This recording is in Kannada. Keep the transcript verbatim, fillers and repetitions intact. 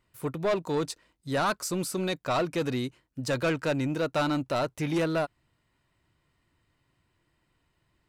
ಫುಟ್ಬಾಲ್ ಕೋಚ್ ಯಾಕ್ ಸುಮ್ಸುಮ್ನೆ ಕಾಲ್ ಕೆದರಿ ಜಗಳ್ಕ ನಿಂದ್ರತಾನಂತ ತಿಳಿಯಲ್ಲಾ.